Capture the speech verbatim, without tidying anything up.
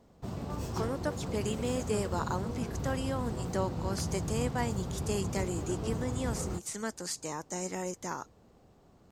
この時ペリメーデーはアンフィクトリオーンに同行してテーバイに来ていたり、リキムニオスに妻として与えられた。